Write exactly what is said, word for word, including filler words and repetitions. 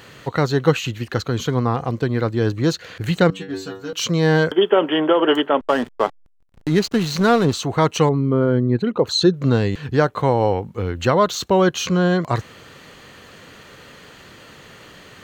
okazję gościć Witka Skoniecznego na antenie Radia S B S. Witam Ciebie serdecznie. Witam, dzień dobry, witam Państwa. Jesteś znany słuchaczom nie tylko w Sydney jako działacz społeczny, artysta,